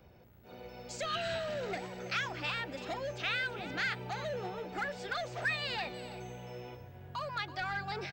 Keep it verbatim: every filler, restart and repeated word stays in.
Soon, I'll have this whole town as my own personal spread. Oh, my darling,